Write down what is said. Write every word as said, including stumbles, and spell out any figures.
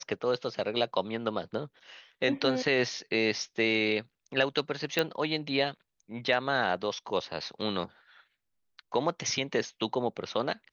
que todo esto se arregla comiendo más, ¿no? Ujú, Entonces, este, la autopercepción hoy en día llama a dos cosas. Uno, ¿cómo te sientes tú como persona?